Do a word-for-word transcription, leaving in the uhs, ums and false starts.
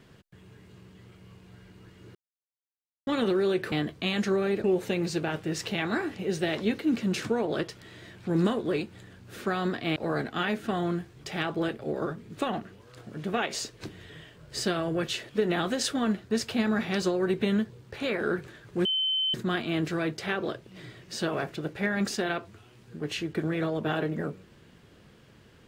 One of the really cool and Android cool things about this camera is that you can control it remotely from a, or an iPhone, tablet, or phone or device. So, which the, now this one, this camera has already been paired with, with my Android tablet. So after the pairing setup, which you can read all about in your